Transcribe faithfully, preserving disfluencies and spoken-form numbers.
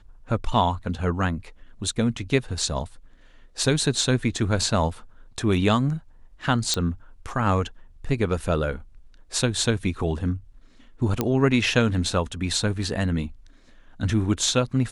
Her park and her rank was going to give herself, so said Sophie to herself, to a young, handsome, proud pig of a fellow, so Sophie called him, who had already shown himself to be Sophie's enemy, and who would certainly